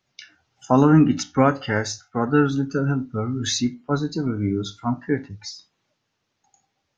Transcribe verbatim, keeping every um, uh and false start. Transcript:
Following its broadcast, "Brothers Little Helper" received positive reviews from critics.